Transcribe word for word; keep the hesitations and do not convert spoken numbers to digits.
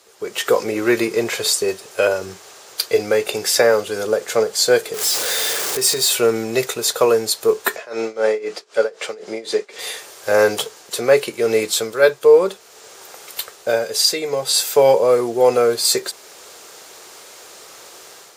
which got me really interested um, in making sounds with electronic circuits. This is from Nicholas Collins' book Handmade Electronic Music, and to make it you'll need some breadboard, uh, a C M O S four oh one oh six